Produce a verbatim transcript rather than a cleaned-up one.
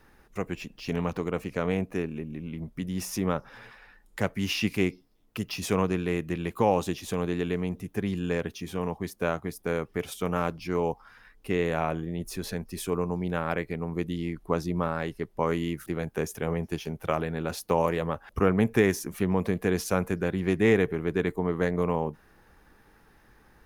proprio ci- cinematograficamente l- l- limpidissima, capisci che, che ci sono delle, delle cose, ci sono degli elementi thriller, ci sono questa, questo personaggio che all'inizio senti solo nominare, che non vedi quasi mai, che poi diventa estremamente centrale nella storia, ma probabilmente è un film molto interessante da rivedere per vedere come vengono